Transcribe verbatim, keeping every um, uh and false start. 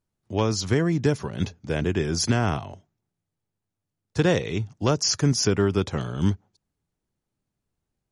was very different than it is now. Today, let's consider the term